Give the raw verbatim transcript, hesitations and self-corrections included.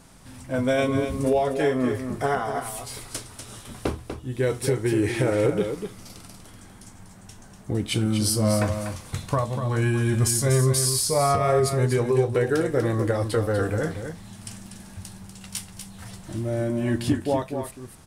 And then walking aft, you get to the head, which is uh, probably the same size, maybe a little bigger than in Gato Verde. And then you keep walking